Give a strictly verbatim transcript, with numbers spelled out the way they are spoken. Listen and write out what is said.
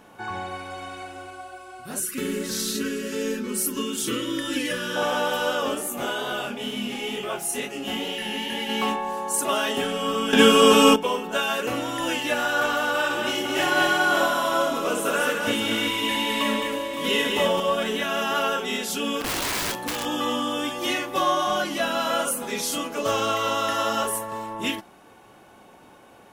Воскресшим служу я с нами во все дни, свою любовь даруя, меня Он возродил, Его я вижу руку, Его я слышу глаз.